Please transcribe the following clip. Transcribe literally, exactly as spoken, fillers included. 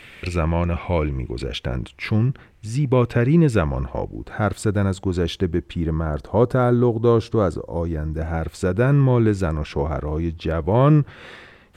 زمان حال می‌گذشتند، چون زیباترین زمانها بود. حرف زدن از گذشته به پیرمردها تعلق داشت و از آینده حرف زدن مال زن و شوهرهای جوان